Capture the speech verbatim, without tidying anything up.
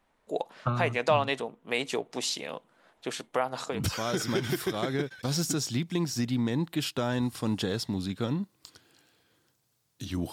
过，他已经到了那种美酒不行，就是不让他喝。Und zwar ist meine Frage, was ist das Lieblingssedimentgestein von Jazzmusikern? Juch.